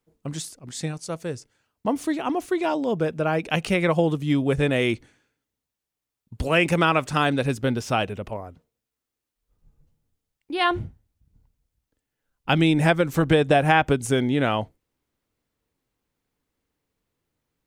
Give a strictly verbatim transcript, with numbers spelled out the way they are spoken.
I'm just I'm just saying how stuff is. I'm freak I'm a freak out a little bit that I, I can't get a hold of you within a blank amount of time that has been decided upon. Yeah. I mean, heaven forbid that happens, and you know,